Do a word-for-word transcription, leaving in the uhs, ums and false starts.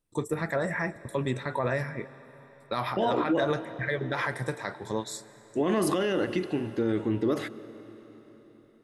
كنت تضحك على اي حاجه، الاطفال بيضحكوا على اي حاجه. لو ح... لو حد قال اه. لك في حاجه بتضحك هتضحك وخلاص. وانا صغير اكيد كنت كنت بضحك.